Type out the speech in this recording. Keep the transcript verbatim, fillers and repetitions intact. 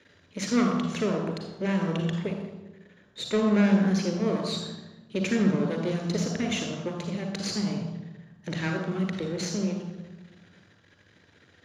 His heart throbbed loud and quick. Strong man as he was, he trembled at the anticipation of what he had to say, and how it might be received.